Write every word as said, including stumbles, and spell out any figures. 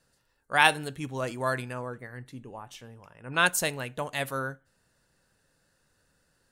rather than the people that you already know are guaranteed to watch it anyway. And I'm not saying, like, don't ever